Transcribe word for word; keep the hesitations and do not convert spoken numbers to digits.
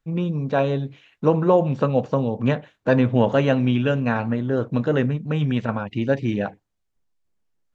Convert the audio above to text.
นิ่งใจล่มๆสงบสงบเงี้ยแต่ในหัวก็ยังมีเรื่องงานไม่เลิกมันก็เลยไม่ไม่มีสมาธิสักทีอ่ะ